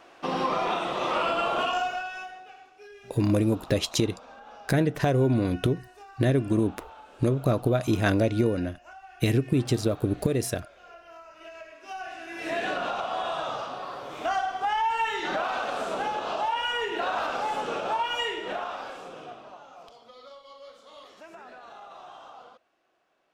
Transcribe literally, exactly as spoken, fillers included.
omuringo gutahikire kandi tihariho omuntu nari gurupu n'obu kwakuba ihanga ryona erikwikirizwa kubikoresa.